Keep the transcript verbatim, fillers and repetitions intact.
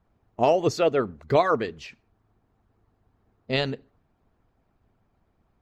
all this other garbage. And